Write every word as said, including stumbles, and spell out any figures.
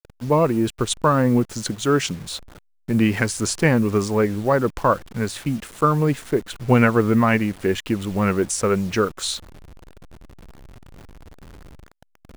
body is perspiring with his exertions, and he has to stand with his legs wide apart and his feet firmly fixed whenever the mighty fish gives one of its sudden jerks.